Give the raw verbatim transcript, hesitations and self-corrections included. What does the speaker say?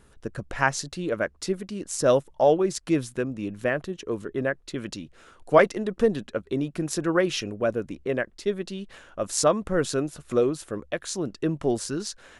The capacity of activity itself always gives them the advantage over inactivity, quite independent of any consideration whether the inactivity of some persons flows from excellent impulses,